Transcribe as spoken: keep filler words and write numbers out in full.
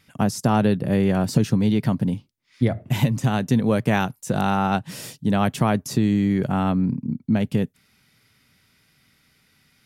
I started a uh, social media company. Yeah. And uh, didn't work out. Uh, you know, I tried to um, make it